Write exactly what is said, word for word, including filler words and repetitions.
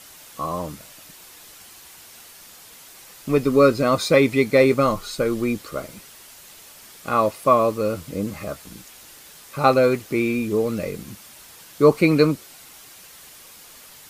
Amen. With the words our Saviour gave us, so we pray. Our Father in heaven, hallowed be your name. Your kingdom